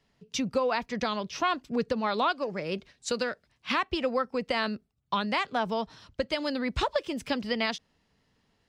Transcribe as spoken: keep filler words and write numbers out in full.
to go after Donald Trump with the Mar-a-Lago raid. So they're happy to work with them on that level. But then when the Republicans come to the national